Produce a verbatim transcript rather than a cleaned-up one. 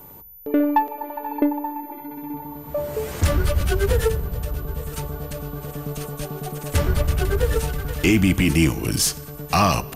ABP news आप